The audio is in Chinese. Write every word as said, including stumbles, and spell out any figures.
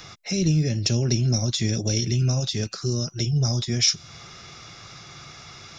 黑鳞远轴鳞毛蕨为鳞毛蕨科鳞毛蕨属。